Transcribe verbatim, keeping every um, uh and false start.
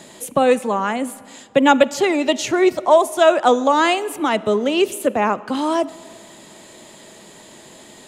expose lies. But number two, the truth also aligns my beliefs about God